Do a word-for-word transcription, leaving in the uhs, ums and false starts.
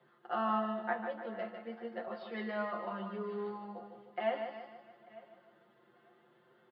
um I've been to like places like Australia or U_S